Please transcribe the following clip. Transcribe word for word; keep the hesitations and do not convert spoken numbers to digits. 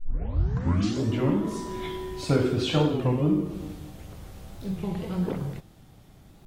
And joints. So for the shoulder problem, implant it on that.